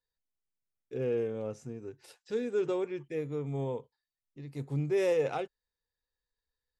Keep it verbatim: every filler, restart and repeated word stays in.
예, 맞습니다. 저희들도 어릴 때 그 뭐 이렇게 군대